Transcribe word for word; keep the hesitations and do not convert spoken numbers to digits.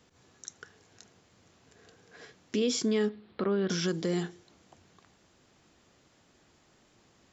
песня про ржд